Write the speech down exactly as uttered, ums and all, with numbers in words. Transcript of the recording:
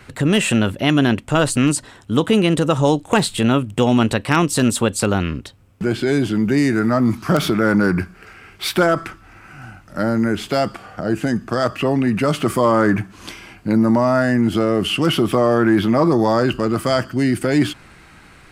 A commission of eminent persons looking into the whole question of dormant accounts in Switzerland. This is indeed an unprecedented step, and a step, I think, perhaps only justified in the minds of Swiss authorities and otherwise by the fact we face